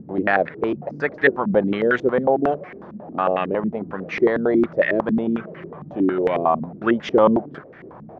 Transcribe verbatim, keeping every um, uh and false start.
We have eight, six different veneers available, um, everything from cherry to ebony to um, bleach oak